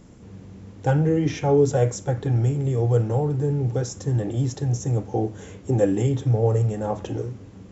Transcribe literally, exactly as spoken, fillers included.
Thundery showers are expected mainly over northern, western and eastern Singapore in the late morning and afternoon.